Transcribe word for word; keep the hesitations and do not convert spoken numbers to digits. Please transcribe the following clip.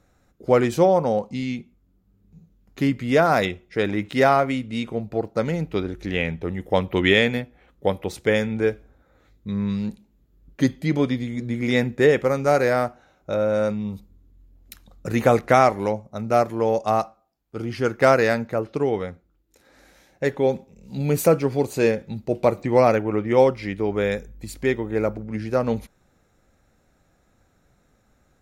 quali sono i K P I, cioè le chiavi di comportamento del cliente, ogni quanto viene, quanto spende, mh, che tipo di, di cliente è, per andare a ehm, ricalcarlo, andarlo a ricercare anche altrove. Ecco, un messaggio forse un po' particolare quello di oggi, dove ti spiego che la pubblicità non